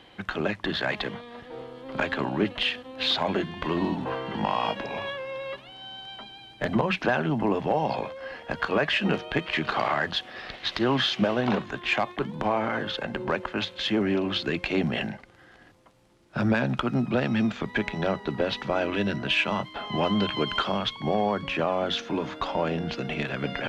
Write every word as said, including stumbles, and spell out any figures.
A collector's item, like a rich, solid blue marble. And most valuable of all, a collection of picture cards still smelling of the chocolate bars and breakfast cereals they came in. A man couldn't blame him for picking out the best violin in the shop, one that would cost more jars full of coins than he had ever dreamt.